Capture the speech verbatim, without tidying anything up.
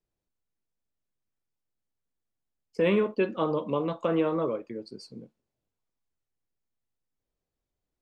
専用ってあの真ん中に穴が開いてるやつですよね。